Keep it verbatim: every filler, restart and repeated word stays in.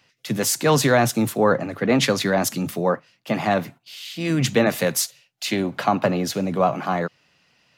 to the skills you're asking for and the credentials you're asking for can have huge benefits to companies when they go out and hire.